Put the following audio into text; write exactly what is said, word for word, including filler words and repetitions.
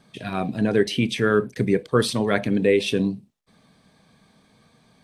um, another teacher, could be a personal recommendation.